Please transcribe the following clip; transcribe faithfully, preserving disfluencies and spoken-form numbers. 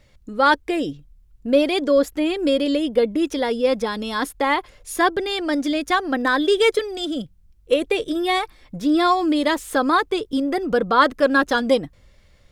वाकई, मेरे दोस्तें मेरे लेई गड्डी चलाइयै जाने आस्तै सभनें मंजलें चा मनाली गै चुननी ही? एह् ते इ'यां ऐ जि'यां ओह् मेरा समां ते इंधन बर्बाद करना चांह्दे न!